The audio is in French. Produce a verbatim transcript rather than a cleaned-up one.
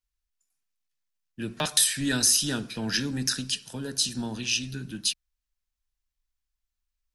Le parc suit ainsi un plan géométrique relativement rigide de type